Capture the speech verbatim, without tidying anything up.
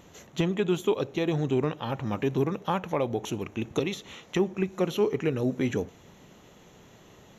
જેમ કે દોસ્તો અત્યારે હું ધોરણ આઠ માટે ધોરણ આઠ વાળા બોક્સ ઉપર ક્લિક કરીશ। જેવું ક્લિક કરશો એટલે નવું પેજ ઓપન